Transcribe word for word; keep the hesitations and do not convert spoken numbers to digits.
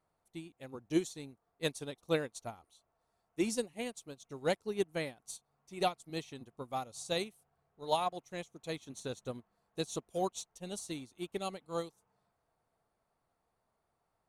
and reducing incident clearance times. These enhancements directly advance T DOT's mission to provide a safe, reliable transportation system that supports Tennessee's economic growth